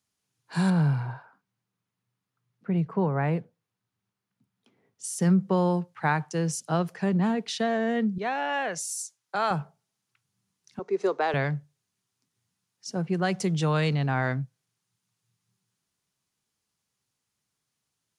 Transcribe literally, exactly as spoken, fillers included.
Pretty cool, right? Simple practice of connection. Yes. Oh, hope you feel better. So if you'd like to join in our